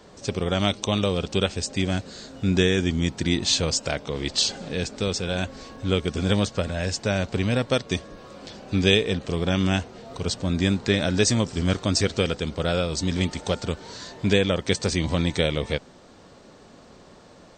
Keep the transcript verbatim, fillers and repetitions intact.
Este programa con la obertura festiva de Dmitri Shostakovich. Esto será lo que tendremos para esta primera parte del programa correspondiente al décimo primer concierto de la temporada dos mil veinticuatro de la Orquesta Sinfónica de la U G E D.